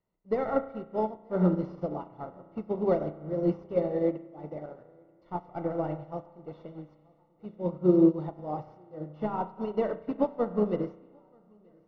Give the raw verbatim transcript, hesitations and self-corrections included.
There are people for whom this is a lot harder. People who are like really scared by their tough underlying health conditions, people who have lost their jobs. I mean, there are people for whom it is